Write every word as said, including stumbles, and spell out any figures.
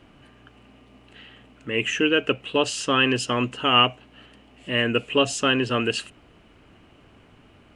Make sure that the plus sign is on top and the plus sign is on this